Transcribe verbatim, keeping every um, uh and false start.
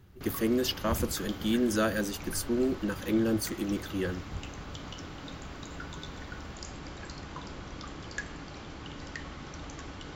Der Gefängnisstrafe zu entgehen, sah er sich gezwungen, nach England zu emigrieren.